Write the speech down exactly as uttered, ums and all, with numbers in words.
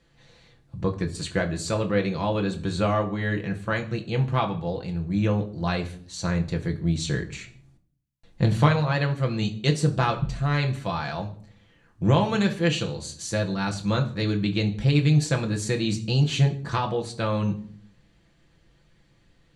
A book that's described as celebrating all that is bizarre, weird, and frankly improbable in real-life scientific research. And final item from the It's About Time file. Roman officials said last month they would begin paving some of the city's ancient cobblestone